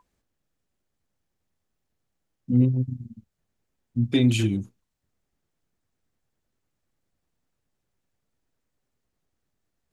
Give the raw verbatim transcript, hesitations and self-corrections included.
Hum, entendi.